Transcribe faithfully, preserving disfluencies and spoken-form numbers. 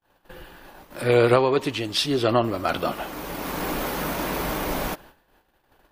روابط جنسی زنان و مردان.